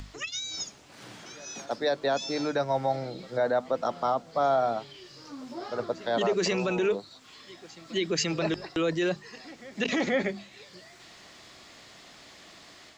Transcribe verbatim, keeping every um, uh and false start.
Tapi hati-hati lu udah ngomong nggak dapet apa-apa. Dapat perak. Jadi gue simpen dulu. Jadi gue simpen dulu aja lah.